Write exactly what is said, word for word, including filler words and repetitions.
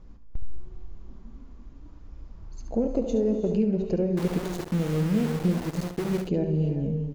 сколько человек погибли в второй великой отечественной войне в республике армения